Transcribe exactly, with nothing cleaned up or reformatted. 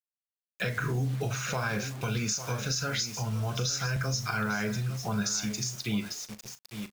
A group of five police officers on motorcycles are riding on a city street.